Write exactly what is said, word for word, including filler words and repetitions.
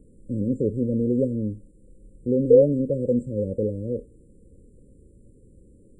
อ่านหนังสือพิมพ์วันนี้หรือยังเรื่องเรื่องนี้กลายเป็นข่าวใหญ่ไปแล้ว